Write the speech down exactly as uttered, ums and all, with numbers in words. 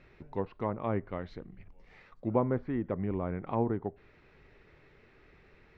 koskaan aikaisemmin. Kuvamme siitä, millainen aurinko